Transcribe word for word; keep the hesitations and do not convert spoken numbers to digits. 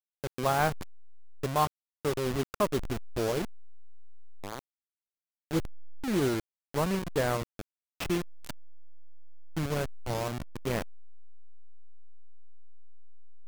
At last, the Mock Turtle recovered his voice. With tears running down his cheeks, he went on again.